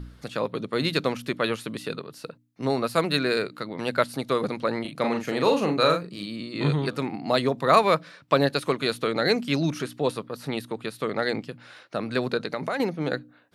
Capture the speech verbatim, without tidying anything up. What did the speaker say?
сначала предупредить о том, что ты пойдешь собеседоваться. Ну, на самом деле, как бы, мне кажется, никто в этом плане никому ничего не должен, да, и угу. это мое право понять, насколько я стою на рынке, и лучший способ оценить, сколько я стою на рынке, там, для вот этой компании, например,